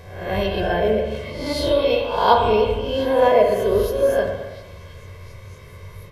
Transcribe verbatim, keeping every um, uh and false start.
नहीं के बारे में शो ने आपने तीन हजार एपिसोड्स तो